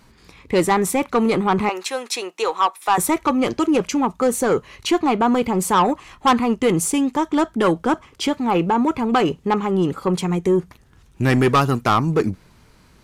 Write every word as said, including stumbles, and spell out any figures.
Thời gian xét công nhận hoàn thành chương trình tiểu học và xét công nhận tốt nghiệp trung học cơ sở trước ngày ba mươi tháng sáu, hoàn thành tuyển sinh các lớp đầu cấp trước ngày ba mươi mốt tháng bảy năm hai nghìn không trăm hai mươi tư. Ngày mười ba tháng tám, Bệnh